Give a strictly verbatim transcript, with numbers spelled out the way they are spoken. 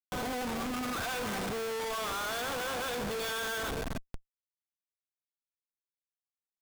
أزواجا